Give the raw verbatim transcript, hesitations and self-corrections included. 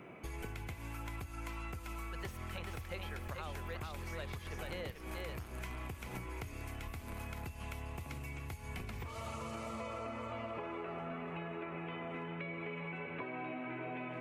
But this paints a picture for how rich discipleship is. is.